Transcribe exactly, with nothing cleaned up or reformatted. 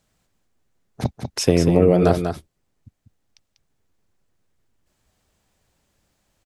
Sí, Sí, muy muy buena. buena.